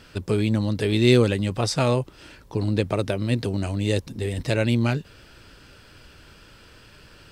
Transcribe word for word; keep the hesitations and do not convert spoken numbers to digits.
Después vino a Montevideo el año pasado con un departamento, una unidad de bienestar animal.